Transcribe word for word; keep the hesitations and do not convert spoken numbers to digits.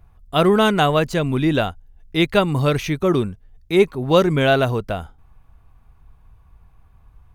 अरुणा नावाच्या मुलीला एका महर्षीकडून एक वर मिळाला होता.